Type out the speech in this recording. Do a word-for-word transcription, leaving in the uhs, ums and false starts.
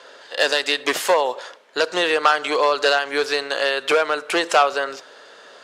As I did before, let me remind you all that I'm using uh, Dremel three thousand